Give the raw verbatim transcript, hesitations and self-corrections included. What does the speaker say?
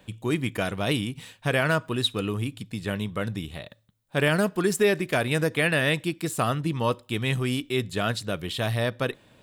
कोई भी कार्रवाई हरियाणा पुलिस वालों ही की जानी बनती है। हरियाणा पुलिस के अधिकारियों का कहना है कि किसान की मौत किवें हुई यह जांच का विषय है, पर